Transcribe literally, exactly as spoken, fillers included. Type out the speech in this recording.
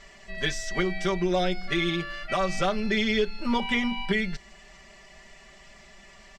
This will tub like thee, the Zandy it mucking pigs.